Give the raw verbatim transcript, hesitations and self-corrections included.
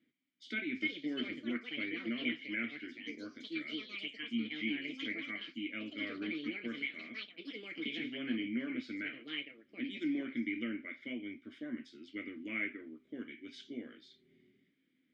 Study of the scores of works by acknowledged masters of the orchestra, for example Tchaikovsky, Elgar, Rimsky-Korsakov, teaches one an enormous amount, and even more can be learned by following performances, whether live or recorded, with scores.